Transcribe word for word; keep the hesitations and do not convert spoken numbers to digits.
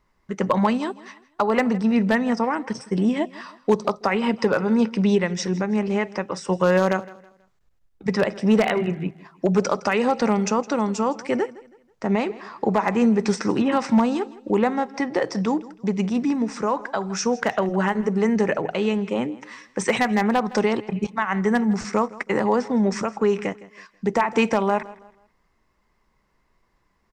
بتبقى ميه. اولا بتجيبي الباميه طبعا تغسليها وتقطعيها، بتبقى باميه كبيره مش الباميه اللي هي بتبقى الصغيره، بتبقى كبيره قوي دي. وبتقطعيها طرنشات طرنشات كده. تمام. وبعدين بتسلقيها في ميه، ولما بتبدأ تدوب بتجيبي مفراك او شوكة او هاند بلندر او ايا كان. بس احنا بنعملها بالطريقة القديمة، عندنا المفراك هو اسمه مفراك ويكا بتاع تيتا الله يرحمها.